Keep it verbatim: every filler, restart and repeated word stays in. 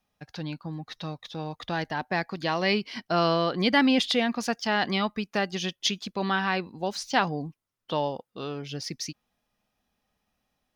takto niekomu, kto, kto, kto aj tápe ako ďalej. Uh, nedá mi ešte, Janko, sa ťa neopýtať, že či ti pomáha aj vo vzťahu to, uh, že si psí.